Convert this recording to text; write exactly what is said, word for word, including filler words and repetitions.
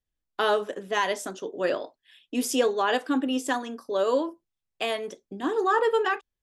of that essential oil. You see a lot of companies selling clove, and not a lot of them actually